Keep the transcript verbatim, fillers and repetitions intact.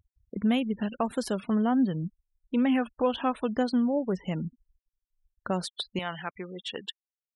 It may be that officer from London. He may have brought half a dozen more with him," gasped the unhappy Richard.